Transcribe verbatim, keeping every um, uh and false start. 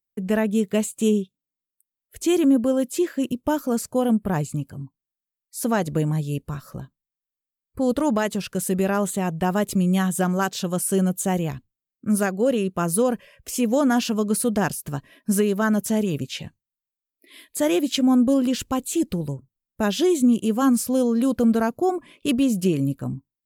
дорогих гостей. В тереме было тихо и пахло скорым праздником. Свадьбой моей пахло. Поутру батюшка собирался отдавать меня за младшего сына царя, за горе и позор всего нашего государства, за Ивана-царевича. Царевичем он был лишь по титулу. По жизни Иван слыл лютым дураком и бездельником.